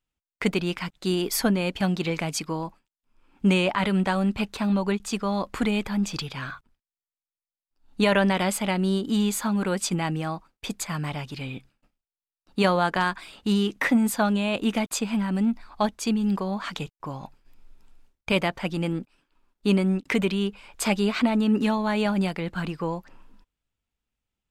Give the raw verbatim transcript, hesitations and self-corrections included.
그들이 각기 손에 병기를 가지고 내 아름다운 백향목을 찍어 불에 던지리라. 여러 나라 사람이 이 성으로 지나며 피차 말하기를 여호와가 이 큰 성에 이같이 행함은 어찌 민고 하겠고, 대답하기는 이는 그들이 자기 하나님 여호와의 언약을 버리고